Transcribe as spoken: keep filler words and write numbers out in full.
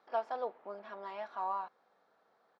เราสรุปมึงทำอะไรให้เขาอ่ะ